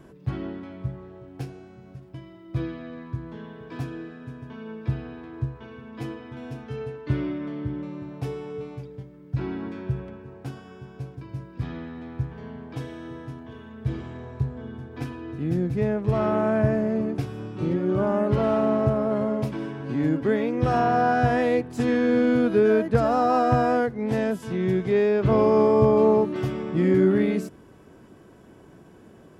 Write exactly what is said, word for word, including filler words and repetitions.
You give life, you are love, you bring light to the darkness, you give hope, you restore.